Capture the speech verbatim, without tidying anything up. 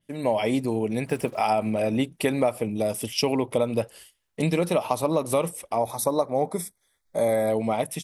المواعيد وان انت تبقى م- ليك كلمه في ال- في الشغل والكلام ده. انت دلوقتي لو حصل لك ظرف او حصل لك موقف آه وما عرفتش